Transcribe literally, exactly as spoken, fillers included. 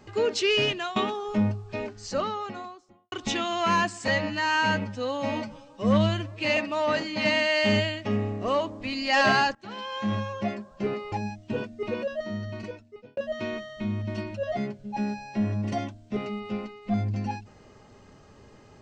Cucino, sono sorcio assennato, or che moglie ho pigliato.